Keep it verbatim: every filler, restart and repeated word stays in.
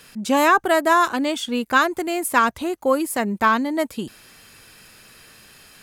જયા પ્રદા અને શ્રીકાંતને સાથે કોઈ સંતાન નથી.